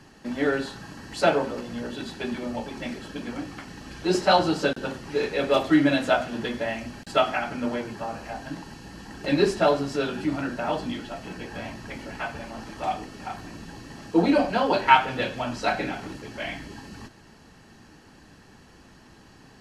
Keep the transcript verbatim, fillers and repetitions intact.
years, several billion years, it's been doing what we think it's been doing. This tells us that the, the, about three minutes after the Big Bang, stuff happened the way we thought it happened. And this tells us that a few hundred thousand years after the Big Bang, things were happening like we thought would be happening. But we don't know what happened at one second after the Big Bang.